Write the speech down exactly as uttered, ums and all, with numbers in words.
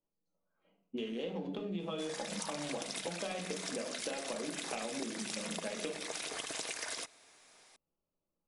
爺爺好鍾意去紅磡雲福街食油炸鬼炒麵同芥粥。